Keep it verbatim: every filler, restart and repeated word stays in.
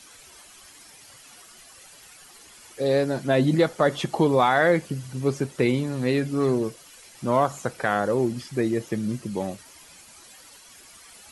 É, na, na ilha particular que você tem no meio do. Nossa, cara, oh, isso daí ia ser muito bom.